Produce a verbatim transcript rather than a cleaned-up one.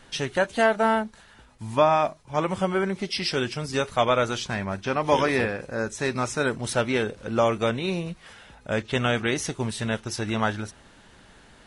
شرکت کردن و حالا میخوایم ببینیم که چی شده، چون زیاد خبر ازش نیامد. جناب آقای سید ناصر موسوی لارگانی که نایب رئیس کمیسیون اقتصادی مجلس